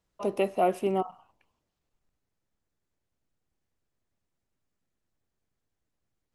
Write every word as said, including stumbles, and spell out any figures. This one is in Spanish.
apetece al final.